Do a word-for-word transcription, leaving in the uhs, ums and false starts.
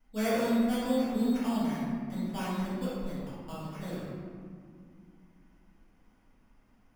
wherein Freckles moved on and found the footprint of a killer.